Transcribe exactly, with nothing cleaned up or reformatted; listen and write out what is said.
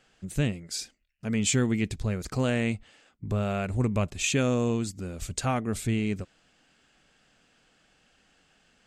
things. I mean, sure, we get to play with clay, but what about the shows, the photography, the